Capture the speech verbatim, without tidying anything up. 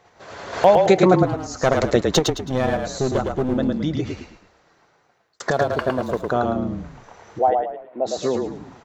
Oke teman-teman, sekarang kita cek ya sudah pun mendidih. Sekarang kita masukkan white mushroom.